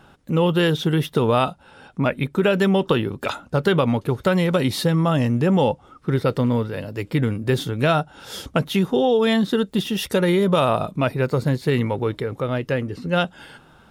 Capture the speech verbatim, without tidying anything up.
納税する人は、まあ、いくらでもというか、例えばもう極端に言えばせんまんえんでもふるさと納税ができるんですが、まあ、地方を応援するっていう趣旨から言えば、まあ、平田先生にもご意見を伺いたいんですが、